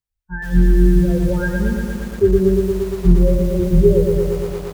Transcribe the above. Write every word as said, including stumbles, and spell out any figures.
I'm the one who made you.